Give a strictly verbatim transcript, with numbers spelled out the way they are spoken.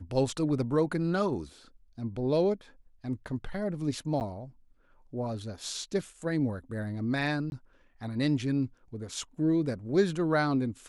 bolster with a broken nose, and below it, and comparatively small, was a stiff framework bearing a man and an engine with a screw that whizzed around in